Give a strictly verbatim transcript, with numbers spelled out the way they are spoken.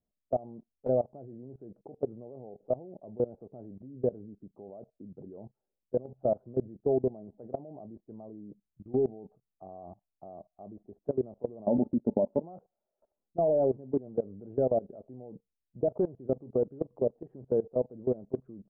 tam treba snažiť vymyslieť kopec nového obsahu a budeme sa snažiť diverzifikovať ten obsah medzi Toadom a Instagramom, aby ste mali dôvod a, a aby ste chceli nás sledovať na oboch týchto platformách. No ale ja už nebudem viac zdržiavať a Timo, ďakujem ti za túto epizódku a teším sa, že sa opäť budem počuť